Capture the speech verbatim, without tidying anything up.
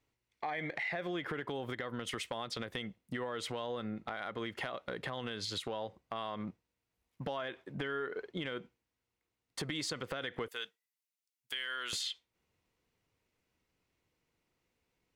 I'm heavily critical of the government's response, and I think you are as well, and I, I believe Cal- Kellen is as well. Um, but there, you know, to be sympathetic with it, there's